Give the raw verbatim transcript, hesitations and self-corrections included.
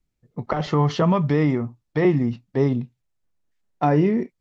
O cachorro chama Bale, Bailey, Bailey. Aí